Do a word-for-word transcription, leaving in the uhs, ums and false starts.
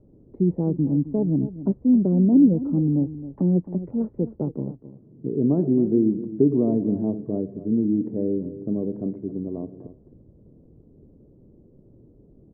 two thousand seven are seen by many economists as a classic bubble. In my view, the big rise in house prices in the U K and some other countries in the last